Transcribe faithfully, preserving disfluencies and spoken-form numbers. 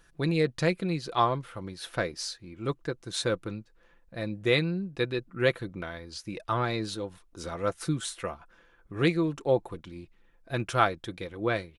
When he had taken his arm from his face, he looked at the serpent, and then did it recognize the eyes of Zarathustra, wriggled awkwardly, and tried to get away.